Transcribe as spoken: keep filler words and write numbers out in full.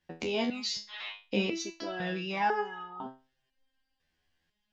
tienes, eh, si todavía